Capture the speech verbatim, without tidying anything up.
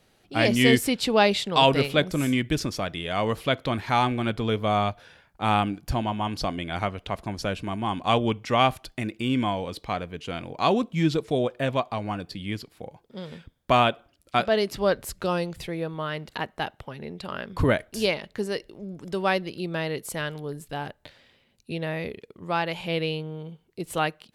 Yeah, new, so situational I'll things. reflect on a new business idea. I'll reflect on how I'm going to deliver, um, tell my mum something. I have a tough conversation with my mum. I would draft an email as part of a journal. I would use it for whatever I wanted to use it for. Mm. But uh, but it's what's going through your mind at that point in time. Correct. Yeah, because the way that you made it sound was that, you know, write a heading. It's like